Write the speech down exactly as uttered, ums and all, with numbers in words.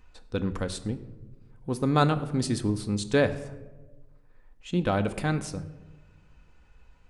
that impressed me was the manner of Missus Wilson's death. She died of cancer.